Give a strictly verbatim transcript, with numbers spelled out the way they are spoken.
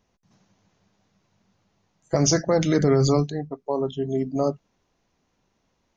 Consequently, the resulting topology need not